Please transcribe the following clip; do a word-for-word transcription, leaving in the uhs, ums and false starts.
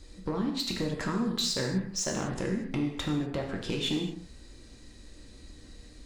Obliged to go to college, sir, said Arthur, in a tone of deprecation.